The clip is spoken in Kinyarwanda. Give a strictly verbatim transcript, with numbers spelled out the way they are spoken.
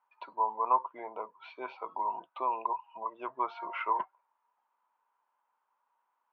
tugomba no kwirinda gusesagura umutungo mu buryo bwose bushoboka.